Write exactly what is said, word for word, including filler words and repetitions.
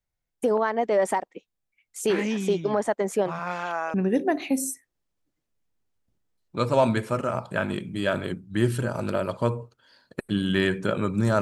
Tengo ganas de besarte. Sí, así como اي. esa tensión. من غير ما نحس. ده طبعا بيفرق يعني بي- يعني بيفرق عن العلاقات اللي بتبقى مبنية